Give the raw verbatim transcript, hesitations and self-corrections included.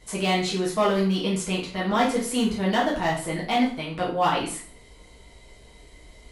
Again, she was following the instinct that might have seemed to another person anything but wise.